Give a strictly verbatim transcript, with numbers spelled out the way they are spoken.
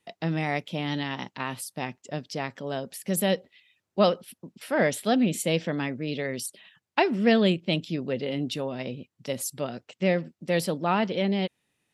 Americana aspect of Jackalopes, because that, well, f- first, let me say for my readers, I really think you would enjoy this book. There, there's a lot in it.